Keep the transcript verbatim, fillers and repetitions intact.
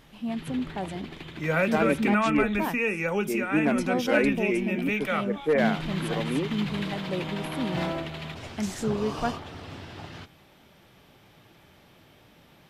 handsome present. Ihr haltet euch genau an meinen Befehl. Ihr holt sie ein und dann schaltet ihr ihnen den Weg ab.